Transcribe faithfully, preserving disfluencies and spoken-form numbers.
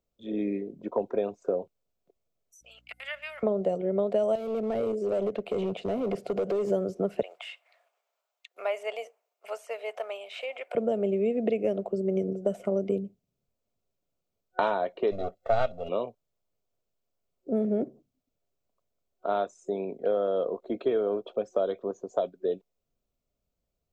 de, de compreensão. Sim, eu já vi o irmão dela. O irmão dela ele é mais velho do que a gente, né? Ele estuda dois anos na frente. Mas ele, você vê também, é cheio de problema. Ele vive brigando com os meninos da sala dele. Ah, aquele Ricardo, não? Uhum. Ah, sim. Uh, o que, que é a última história que você sabe dele?